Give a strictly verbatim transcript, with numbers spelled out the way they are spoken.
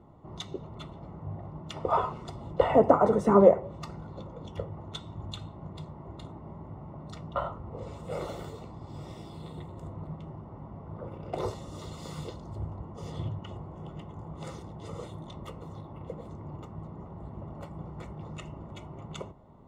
哇，太大这个虾味。